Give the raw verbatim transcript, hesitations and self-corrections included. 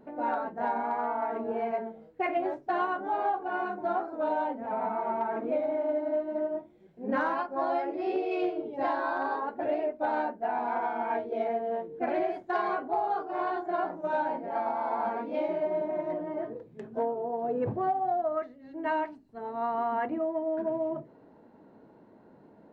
Падає, Христа мова дохваляє, на колінця припадає, Христа Бога захваляє. Ой, Боже наш царю,